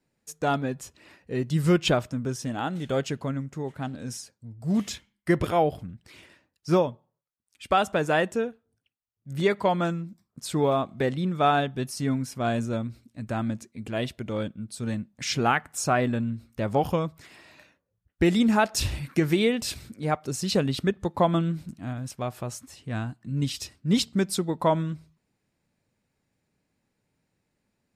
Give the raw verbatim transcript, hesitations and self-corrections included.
damit äh, die Wirtschaft ein bisschen an. Die deutsche Konjunktur kann es gut gebrauchen. So, Spaß beiseite. Wir kommen zur Berlin-Wahl beziehungsweise damit gleichbedeutend zu den Schlagzeilen der Woche. Berlin hat gewählt, ihr habt es sicherlich mitbekommen, äh, es war fast ja nicht nicht mitzubekommen.